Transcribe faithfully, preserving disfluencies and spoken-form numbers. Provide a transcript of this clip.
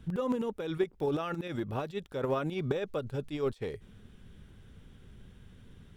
Abdominopelvic પોલાણને વિભાજિત કરવાની બે પદ્ધતિઓ છે.